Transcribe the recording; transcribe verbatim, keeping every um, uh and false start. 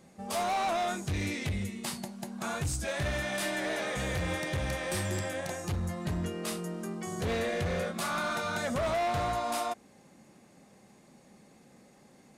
on thee I stand. Bear my hope.